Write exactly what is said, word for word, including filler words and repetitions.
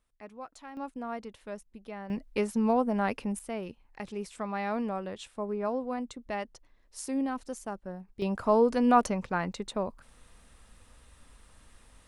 At what time of night it first began is more than I can say, at least from my own knowledge, for we all went to bed soon after supper, being cold and not inclined to talk.